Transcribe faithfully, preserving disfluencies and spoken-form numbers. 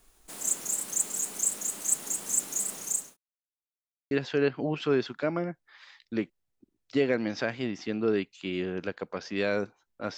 quiere hacer uso de su cámara, le llega el mensaje diciendo de que la capacidad